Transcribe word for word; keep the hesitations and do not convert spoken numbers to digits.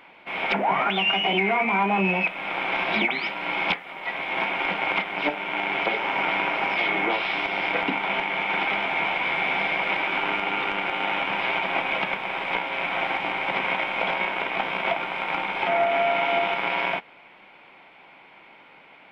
Anna Katarina Mamannek.